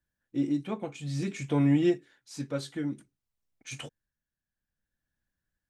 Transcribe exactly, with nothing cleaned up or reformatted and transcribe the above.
Et et toi, quand tu disais que tu t'ennuyais, c'est parce que tu trou